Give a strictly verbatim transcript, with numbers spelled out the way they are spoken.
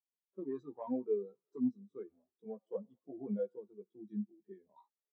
特别是房屋的增值税怎么转一部分来做这个租金补贴